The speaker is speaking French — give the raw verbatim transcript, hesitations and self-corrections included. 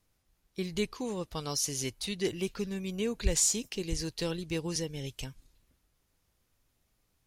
Il découvre pendant ses études l'économie néoclassique et les auteurs libéraux américains.